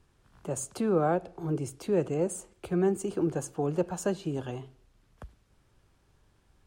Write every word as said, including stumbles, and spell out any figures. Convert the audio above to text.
Der Steward und die Stewardess kümmern sich um das Wohl der Passagiere.